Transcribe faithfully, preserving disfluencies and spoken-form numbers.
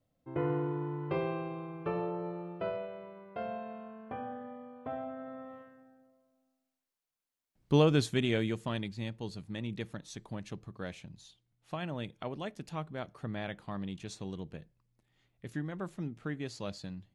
Below this video, you'll find examples of many different sequential progressions. Finally, I would like to talk about chromatic harmony just a little bit. If you remember from the previous lesson,